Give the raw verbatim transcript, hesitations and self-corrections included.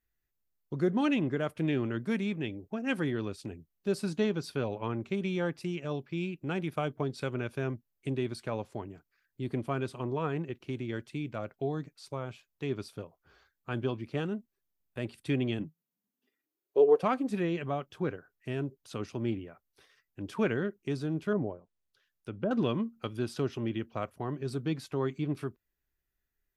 Well, good morning, good afternoon, or good evening, whenever you're listening. This is Davisville on K D R T L P ninety-five point seven F M in Davis, California. You can find us online at k d r t dot org slash Davisville. I'm Bill Buchanan. Thank you for tuning in. Well, we're talking today about Twitter and social media. And Twitter is in turmoil. The bedlam of this social media platform is a big story even for